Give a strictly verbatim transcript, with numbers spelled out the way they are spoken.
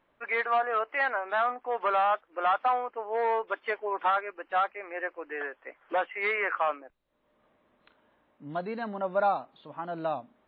Gate वाले होते हैं ना, मैं उनको बुला बुलाता हूँ तो वो बच्चे को उठा के बचा के मेरे को दे देते, बस यही है ख्वाब में। मदीना मुनव्वरा, सुभान अल्लाह,